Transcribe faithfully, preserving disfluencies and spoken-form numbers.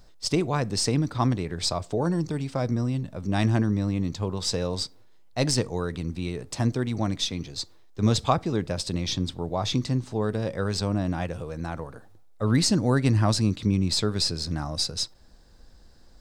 Statewide, the same accommodator saw four hundred thirty-five million dollars of nine hundred million dollars in total sales exit Oregon via ten thirty-one exchanges. The most popular destinations were Washington, Florida, Arizona, and Idaho in that order. A recent Oregon Housing and Community Services analysis